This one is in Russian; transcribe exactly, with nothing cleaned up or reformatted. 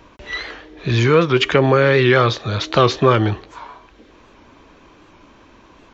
звездочка моя ясная, стас намин.